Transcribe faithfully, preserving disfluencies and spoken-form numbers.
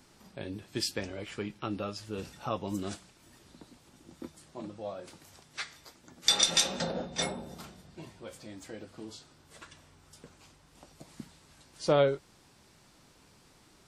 and this spanner actually undoes the hub on the on the blade. Left hand thread, of course. So